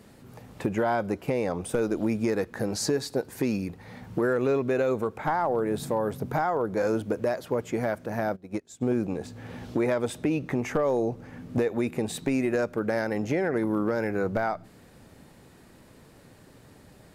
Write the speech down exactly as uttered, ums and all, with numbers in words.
to drive the cam so that we get a consistent feed. We're a little bit overpowered as far as the power goes, but that's what you have to have to get smoothness. We have a speed control that we can speed it up or down, and generally we run it at about